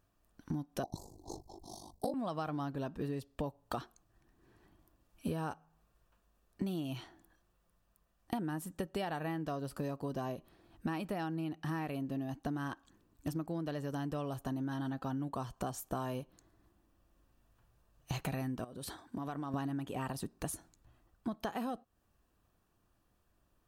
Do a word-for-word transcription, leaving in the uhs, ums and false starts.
Mutta mulla varmaan kyllä pysyisi pokka. Ja niin, en mä sitten tiedä rentoutusko joku tai mä itse on niin häiriintynyt, että mä, jos mä kuuntelisin jotain tollasta, niin mä en ainakaan nukahtaisi tai ehkä rentoutus. Mä varmaan vain enemmänkin ärsyttäisi. Mutta ehdot